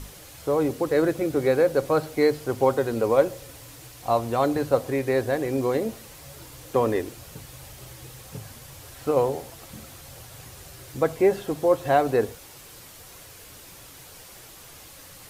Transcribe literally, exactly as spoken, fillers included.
So you put everything together, the first case reported in the world of jaundice of three days and ingoing toenail. So, but case reports have their